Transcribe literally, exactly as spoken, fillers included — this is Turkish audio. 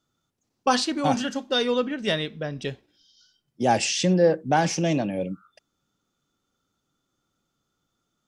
Başka bir oyuncuyla çok daha iyi olabilirdi yani bence. Ya şimdi ben şuna inanıyorum.